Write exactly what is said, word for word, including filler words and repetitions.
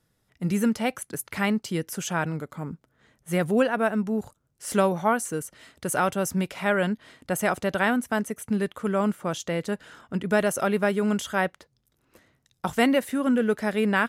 In diesem Text ist kein Tier zu Schaden gekommen. Sehr wohl aber im Buch Slow Horses des Autors Mick Herron, das er auf der dreiundzwanzigsten Lit Cologne vorstellte und über das Oliver Jungen schreibt: Auch wenn der führende Le Carré